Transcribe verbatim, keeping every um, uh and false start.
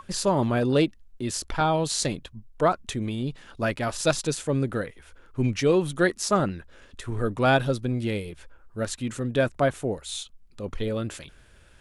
I saw my late espoused saint brought to me like Alcestis from the grave, whom Jove's great son to her glad husband gave, rescued from death by force, though pale and faint.